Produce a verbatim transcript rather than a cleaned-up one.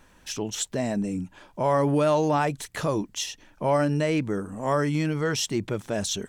standing, or a well-liked coach, or a neighbor, or a university professor.